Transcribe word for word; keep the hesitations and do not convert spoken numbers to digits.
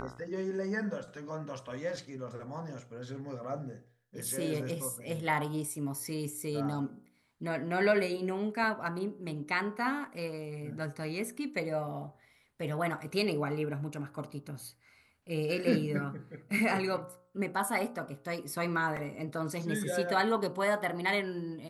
esté yo ahí leyendo, estoy con Dostoyevsky, los demonios, pero ese es muy grande. Ese Sí, es de estos es, es de... larguísimo, sí, sí, Claro. no, no, no lo leí nunca. A mí me encanta eh, Dostoyevsky, pero, pero bueno, tiene igual libros mucho más cortitos. Eh, he leído algo, me pasa esto, que estoy, soy madre, entonces Sí, ya, necesito ya. algo que pueda terminar en,